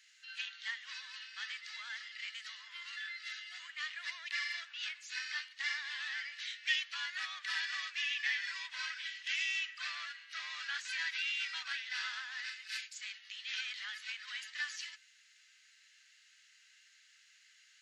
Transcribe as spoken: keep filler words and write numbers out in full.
En la loma de tu alrededor, un arroyo comienza a cantar. Mi paloma domina el rubor y con toda se anima a bailar. Centinelas de nuestra ciudad.